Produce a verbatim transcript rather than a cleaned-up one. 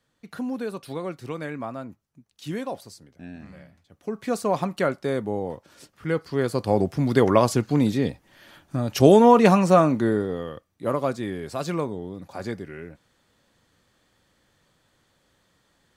큰 무대에서 두각을 드러낼 만한 기회가 없었습니다. 음. 네. 폴 피어스와 함께 할 때 뭐 플레이오프에서 더 높은 무대에 올라갔을 뿐이지 어, 존 월이 항상 그 여러 가지 싸질러 놓은 과제들을